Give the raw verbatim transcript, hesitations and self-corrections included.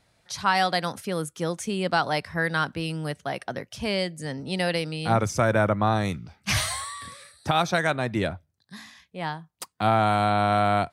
child, I don't feel as guilty about like her not being with like other kids, and you know what I mean? Out of sight, out of mind. Tosh, I got an idea. Yeah. Uh,